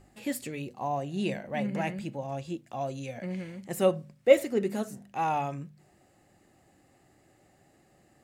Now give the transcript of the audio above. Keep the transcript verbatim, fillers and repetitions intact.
history all year, right? Mm-hmm. Black people all he- all year. Mm-hmm. And so basically because um,